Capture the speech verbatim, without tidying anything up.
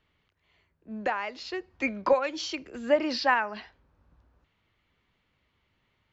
дальше ты гонщик заряжала